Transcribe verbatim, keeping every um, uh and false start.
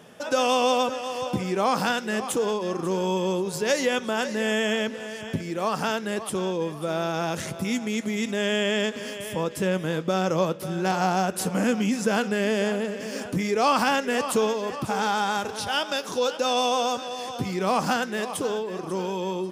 پیراهن تو روزه منه، پیراهن تو وقتی میبینه فاطمه برات لطمه میزنه. پیراهن تو پرچم خدا، پیراهن تو رو